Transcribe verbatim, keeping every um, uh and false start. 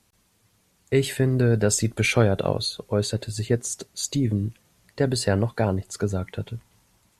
Ich finde, das sieht bescheuert aus, äußerte sich jetzt Steven, der bisher noch gar nichts gesagt hatte.